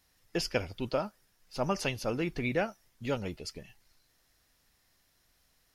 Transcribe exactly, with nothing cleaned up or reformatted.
Ezker hartuta, Zamaltzain zalditegira joan gaitezke.